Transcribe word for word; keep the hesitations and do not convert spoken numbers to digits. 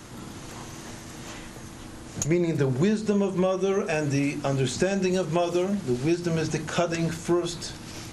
Meaning the wisdom of mother and the understanding of mother. The wisdom is the cutting first